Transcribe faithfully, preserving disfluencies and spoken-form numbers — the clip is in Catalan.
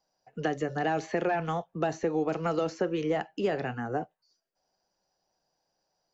del general Serrano va ser governador a Sevilla i a Granada.